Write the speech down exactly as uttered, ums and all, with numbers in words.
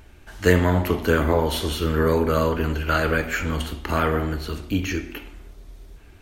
They mounted their horses and rode out in the direction of the pyramids of Egypt.